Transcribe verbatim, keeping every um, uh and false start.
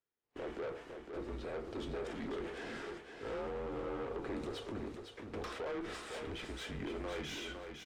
like that, like that. Doesn't have, doesn't have to be like, uh, okay, let's put it, let's put it on five, as you can see, a nice, nice